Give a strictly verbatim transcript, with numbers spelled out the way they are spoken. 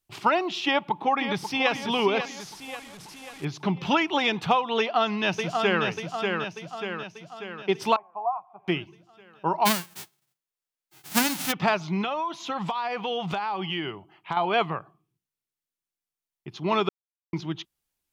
Friendship, according to C S Lewis, is completely and totally unnecessary. It's like philosophy or art. Friendship has no survival value. However, it's one of the things which